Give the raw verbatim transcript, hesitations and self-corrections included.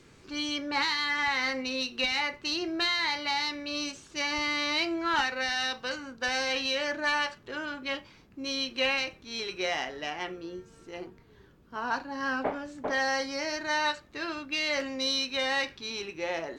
Dimeni getimelemişsin, aramızda yırak değil, nige kilgelemişsin. Aramızda yırak değil, nige kilgelemişsin.